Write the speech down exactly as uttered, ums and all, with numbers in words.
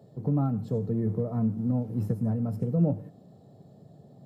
億万長というの一節にありますけれども、